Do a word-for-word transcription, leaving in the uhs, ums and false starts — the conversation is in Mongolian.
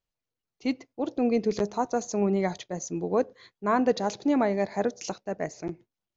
Тэд үр дүнгийн төлөө тооцоолсон үнийг авч байсан бөгөөд наандаж албаны маягаар хариуцлагатай байсан.